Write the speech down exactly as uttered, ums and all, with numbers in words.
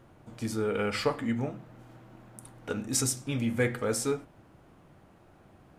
diese äh, Schockübung, dann ist das irgendwie weg, weißt du?